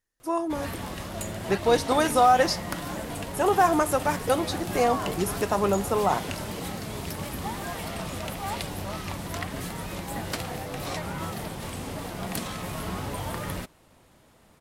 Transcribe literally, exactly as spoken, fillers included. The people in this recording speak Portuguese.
Vou arrumar. Depois de duas horas. Você não vai arrumar seu quarto? Eu não tive tempo. Isso porque eu tava olhando o celular.